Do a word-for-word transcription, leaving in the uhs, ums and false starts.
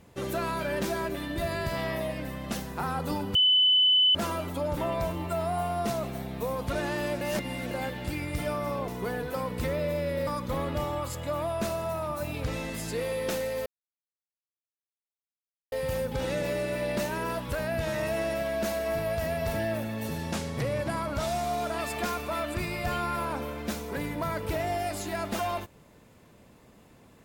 Gli anni miei ad un al tuo mondo potrei dire anch'io quello che io conosco insieme a te. Ed allora scappa via prima che sia troppo